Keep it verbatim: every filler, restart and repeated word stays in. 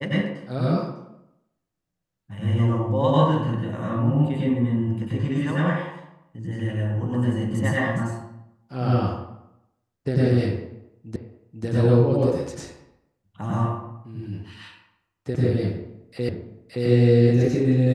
اه. هي لو باظت هتبقى ممكن من كاتيجوري واحد، زي لو قلنا زي التمساح مثلا. اه تمام. ده, ده لو باظت. اه. مم. تمام. آه. آه. لكن